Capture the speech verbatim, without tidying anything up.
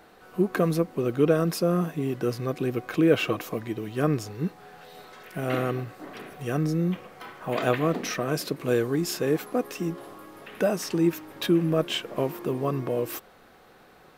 Who comes up with a good answer? He does not leave a clear shot for Guido Janssen. Um, Janssen, however, tries to play a resave, but he does leave too much of the one ball.